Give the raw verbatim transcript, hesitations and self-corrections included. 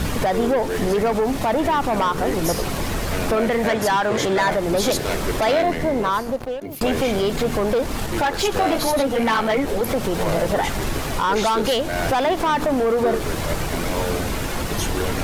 கதியோ மிகவும் பரிதாபமாக உள்ளது. தொண்டர்கள் யாரும் இல்லாத நிலையில் வயலுக்கு நான்கு பேர் ஜீப்பில் ஏற்றிக்கொண்டு கட்சி கொடி கூட இல்லாமல் ஓட்டு கேட்டு வருகிறார். ஆங்காங்கே தலை காட்டும் ஒருவர்